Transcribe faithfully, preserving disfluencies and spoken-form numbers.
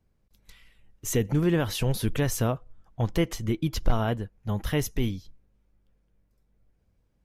Cette nouvelle version se classa en tête des hit-parades dans treize pays.